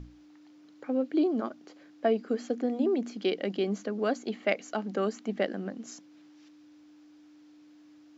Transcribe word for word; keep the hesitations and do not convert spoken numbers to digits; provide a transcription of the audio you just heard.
probably not, but we could certainly mitigate against the worst effects of those developments.